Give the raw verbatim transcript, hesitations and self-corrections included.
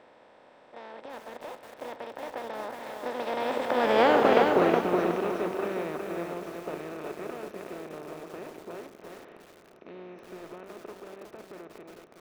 La última parte de la película, cuando los millonarios es como de, ah, bueno, pues nosotros siempre podemos salir de la Tierra, así que nos vamos allá, ¿vale? Y se van a otro planeta, pero que no